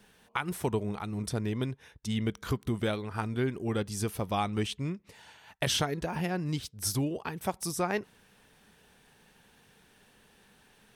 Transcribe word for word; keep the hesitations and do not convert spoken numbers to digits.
Anforderungen an Unternehmen, die mit Kryptowährungen handeln oder diese verwahren möchten. Es scheint daher nicht so einfach zu sein.